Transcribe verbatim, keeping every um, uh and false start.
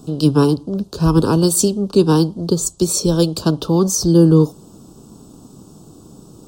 Gemeinden kamen alle sieben Gemeinden des bisherigen Kantons Le Loir